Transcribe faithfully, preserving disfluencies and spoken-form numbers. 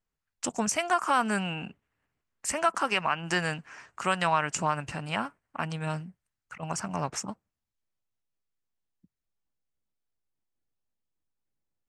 조금 생각하는, 생각하게 만드는 그런 영화를 좋아하는 편이야? 아니면 그런 거 상관없어?